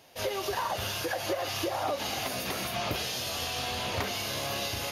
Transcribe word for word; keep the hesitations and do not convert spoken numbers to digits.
You got to get killed!